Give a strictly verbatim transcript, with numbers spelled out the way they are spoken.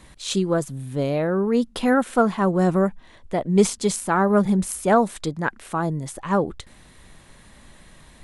She was very careful, however, that Mister Sorrel himself did not find this out.